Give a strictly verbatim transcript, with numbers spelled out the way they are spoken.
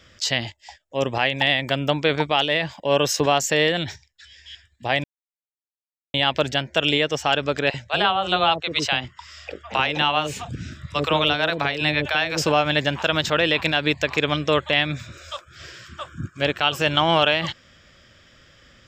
अच्छे हैं। और भाई ने गंदम पे भी पाले और सुबह से भाई ने यहाँ पर जंतर लिए तो सारे बकरे भले आवाज़ लगा आपके पीछे आए। भाई ने आवाज़ बकरों को लगा रहा। भाई ने कहा है कि सुबह मैंने जंतर में छोड़े, लेकिन अभी तकरीबन तो टाइम मेरे ख्याल से नौ हो रहे हैं।